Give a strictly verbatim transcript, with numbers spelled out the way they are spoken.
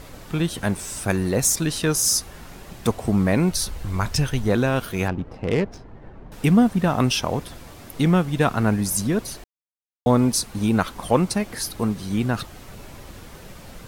ein verlässliches Dokument materieller Realität immer wieder anschaut, immer wieder analysiert und je nach Kontext und je nach